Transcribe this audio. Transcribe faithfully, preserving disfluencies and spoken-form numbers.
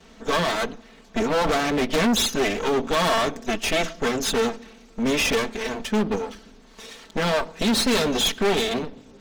God, behold, I am against thee, O Gog, the chief prince of Meshech and Tubal. Now, you see on the screen